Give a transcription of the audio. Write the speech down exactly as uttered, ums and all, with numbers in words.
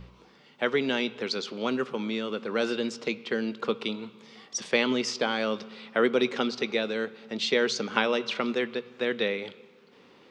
Every night there's this wonderful meal that the residents take turns cooking. It's family styled. Everybody comes together and shares some highlights from their, their day.